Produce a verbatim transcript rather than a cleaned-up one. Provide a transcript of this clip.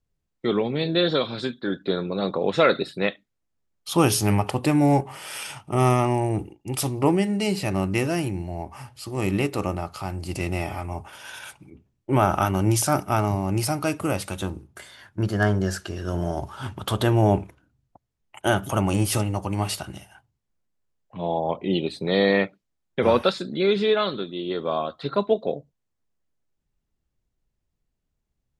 いや、路面電車が走ってるっていうのもなんかおしゃれですね。そうですね。まあ、とても、あの、その路面電車のデザインもすごいレトロな感じでね、あの、まあ、あの、に、さん、あの、に、さんかいくらいしかちょっと見てないんですけれども、まあとても、うんこれも印象に残りましたね。ああ、いいですね。てかはい。私、ニュージーランドで言えば、テカポコ